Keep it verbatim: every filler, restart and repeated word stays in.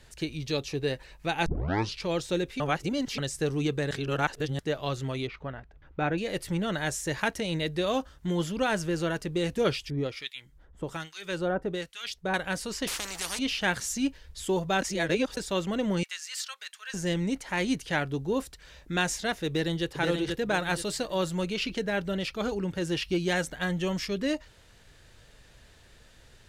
که ایجاد شده و از چهار سال پیش وقتی من تونسته روی برخی رو رفت بجنده آزمایش کند. برای اطمینان از صحت این ادعا موضوع رو از وزارت بهداشت جویا شدیم. سخنگوی وزارت بهداشت بر اساس شنیده‌های شخصی صحبت کرده سازمان محیط زیست را به طور ضمنی تایید کرد و گفت مصرف برنج تراریخته بر اساس آزمایشی که در دانشگاه علوم پزشکی یزد انجام شده